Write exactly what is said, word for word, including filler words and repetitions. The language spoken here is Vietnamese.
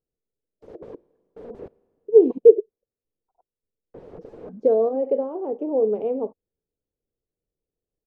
Trời ơi, cái đó là cái hồi mà em học